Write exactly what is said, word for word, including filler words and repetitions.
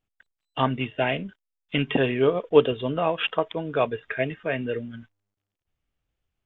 Am Design, Interieur oder Sonderausstattung gab es keine Veränderungen.